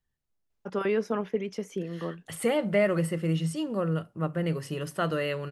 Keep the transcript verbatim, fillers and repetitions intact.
Io sono felice single. Se è vero che sei felice single, va bene così, lo stato è un